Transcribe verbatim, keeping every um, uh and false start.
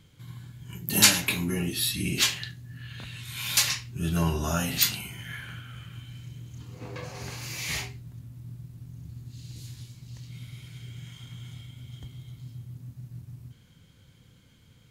Then I can barely see it. There's no light in here.